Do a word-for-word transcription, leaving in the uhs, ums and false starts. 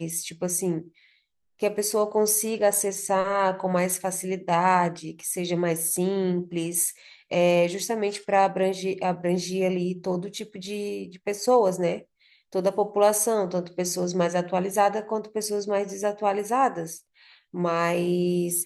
tipo assim, que a pessoa consiga acessar com mais facilidade, que seja mais simples, é, justamente para abranger, abranger ali todo tipo de, de pessoas, né? Toda a população, tanto pessoas mais atualizadas quanto pessoas mais desatualizadas. Mas